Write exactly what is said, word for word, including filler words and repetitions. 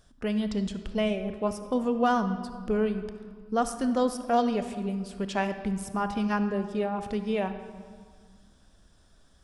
bring it into play, it was overwhelmed, buried, lost in those earlier feelings which I had been smarting under year after year.